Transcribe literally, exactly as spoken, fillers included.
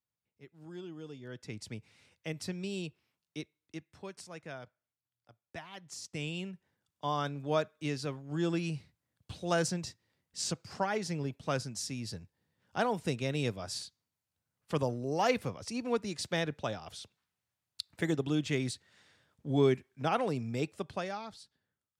It really, really irritates me. And to me, it it puts like a, a bad stain on what is a really pleasant, surprisingly pleasant season. I don't think any of us, for the life of us, even with the expanded playoffs, figured the Blue Jays would not only make the playoffs,